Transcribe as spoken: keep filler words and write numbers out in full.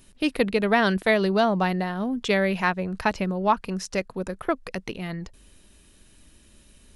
He could get around fairly well by now, Jerry having cut him a walking stick with a crook at the end.